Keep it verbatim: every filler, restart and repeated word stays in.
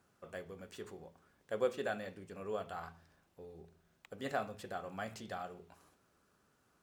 တိုက်ပွဲမဖြစ်ဖို့ပေါ့တိုက်ပွဲဖြစ်တာနဲ့အတူကျွန်တော်တို့ကဒါဟိုအပြင်းထန်ဆုံးဖြစ်တာတော့မိုင်းထီတာတို့